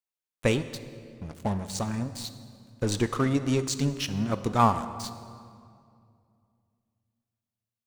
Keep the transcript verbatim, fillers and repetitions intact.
Fate, in the form of science, has decreed the extinction of the gods.